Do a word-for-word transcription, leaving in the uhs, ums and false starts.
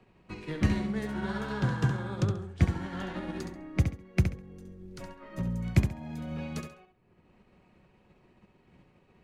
Can we make love tonight?